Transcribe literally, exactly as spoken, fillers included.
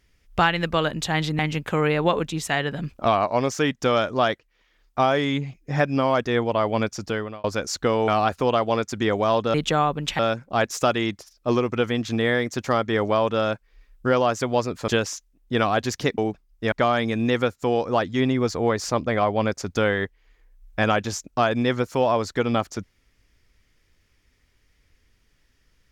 biting the bullet and changing their engine career, what would you say to them? Uh, honestly, do it. Like, I had no idea what I wanted to do when I was at school. Uh, I thought I wanted to be a welder. Your job and change. Uh, I'd studied a little bit of engineering to try and be a welder. Realized it wasn't for just, you know, I just kept you know, going and never thought, like, uni was always something I wanted to do. And I just, I never thought I was good enough to